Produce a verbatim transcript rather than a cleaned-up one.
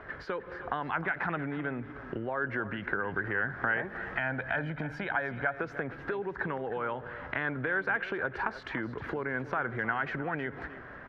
So um, I've got kind of an even larger beaker over here, right? Okay. And as you can see, I've got this thing filled with canola oil, and there's actually a test tube floating inside of here. Now, I should warn you,